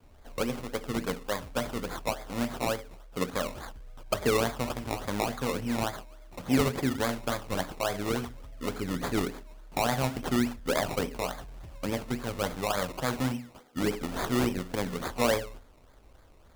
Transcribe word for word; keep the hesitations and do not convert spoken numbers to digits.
We're looking for two good spots, especially the spots on this side for the pros. But the rest of the for Michael and Hugh, if you look to one side for the next five years, look to do series. All I have to choose the F A class. When you have to have like Ryan Presley, you look to the series, you finish with Splay.